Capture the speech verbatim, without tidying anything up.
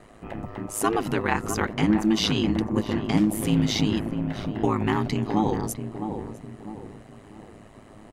Some of the racks are ends machined with an N C machine, or mounting holes.